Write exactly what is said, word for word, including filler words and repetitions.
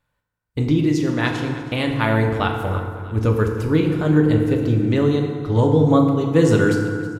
Indeed is your matching and hiring platform with over three hundred fifty million global monthly visitors